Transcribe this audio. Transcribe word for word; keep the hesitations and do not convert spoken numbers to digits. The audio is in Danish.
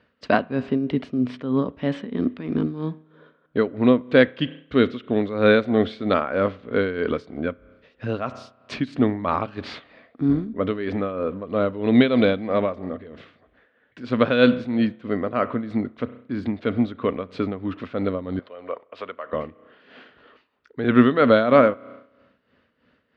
svært ved at finde dit sådan sted at passe ind på en eller anden måde. Jo, hundrede Da jeg gik på efterskolen, så havde jeg sådan nogle scenarier, øh, eller sådan, jeg, jeg havde ret tit sådan nogle mareridt. Mm. Hvor du ved, sådan noget, når jeg vågnede midt om natten, og var sådan, okay, så havde jeg sådan i, du ved, man har kun i sådan, i sådan femten sekunder til sådan at huske, hvad fanden det var, man lige drømte om, og så er det bare gone. Men jeg blev ved med at være der.